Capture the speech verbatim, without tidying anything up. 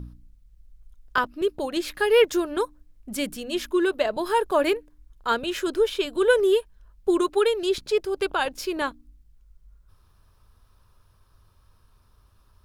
আপনি পরিষ্কারের জন্য যে জিনিসগুলো ব্যবহার করেন আমি শুধু সেগুলো নিয়ে পুরোপুরি নিশ্চিত হতে পারছি না।